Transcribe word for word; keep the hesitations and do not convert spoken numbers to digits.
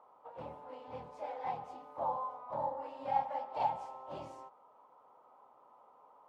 If we live till eighty-four, all we ever get is